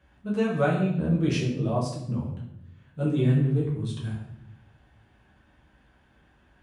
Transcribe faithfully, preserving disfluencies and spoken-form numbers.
but their vain ambition lasted not, and the end of it was death.